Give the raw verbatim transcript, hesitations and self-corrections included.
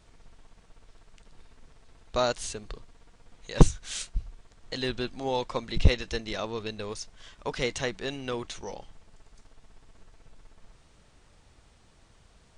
but simple. Yes. A little bit more complicated than the other windows. Okay, type in node raw.